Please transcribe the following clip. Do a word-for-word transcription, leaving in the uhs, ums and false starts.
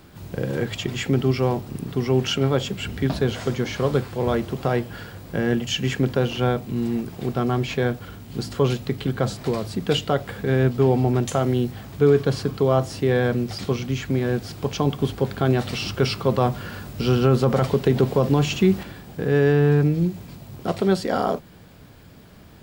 Chcieliśmy dużo, dużo utrzymywać się przy piłce, jeżeli chodzi o środek pola i tutaj liczyliśmy też, że uda nam się stworzyć tych kilka sytuacji. Też tak było momentami, były te sytuacje, stworzyliśmy je z początku spotkania, troszeczkę szkoda, że, że zabrakło tej dokładności. Natomiast ja